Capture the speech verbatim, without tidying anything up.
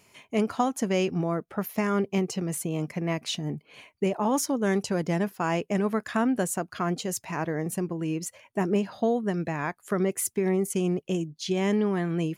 and cultivate more profound intimacy and connection. They also learn to identify and overcome the subconscious patterns and beliefs that may hold them back from experiencing a genuinely